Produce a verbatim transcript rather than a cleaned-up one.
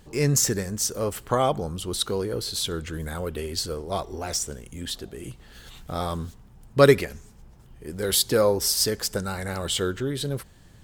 incidence of problems with scoliosis surgery nowadays, a lot less than it used to be. Um, but again, there's still six to nine hour surgeries, and if